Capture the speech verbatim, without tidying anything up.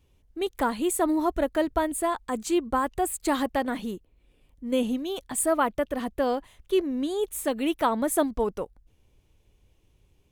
मी काही समूह प्रकल्पांचा अजिबातच चाहता नाही. नेहमी असं वाटत राहतं की मीच सगळी कामं संपवतो.